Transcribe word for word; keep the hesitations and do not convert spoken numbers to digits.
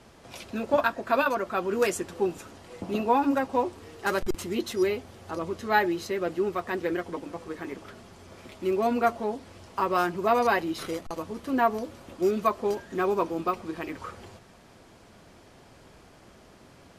nuko ako kababaro ka buri wese tukumva ni ngombwa ko abatutsi biciwe abahutu babishe babyumva kandi bemera ko bagomba kubihanirwa ni ngombwa ko abantu baba barishe abahutu nabo bumva ko nabo bagomba kubihanirwa